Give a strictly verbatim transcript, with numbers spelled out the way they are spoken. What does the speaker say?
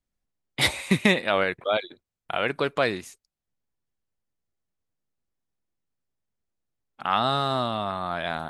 A ver, ¿cuál? A ver, ¿cuál país? Ah,